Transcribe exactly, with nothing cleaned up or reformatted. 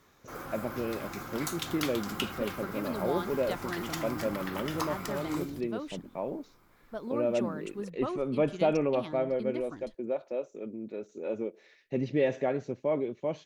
Einfach 'ne Assistenz-System, weil die gibt's ja im Verbrenner auch, oder ist das entspannt, weil man langsamer fahren muss wegen des Verbrauchs? Oder weil ich wollte es da nur noch mal fragen, weil weil du das grad gesagt hast und das also, hätte ich mir erst gar nicht so vorge vorst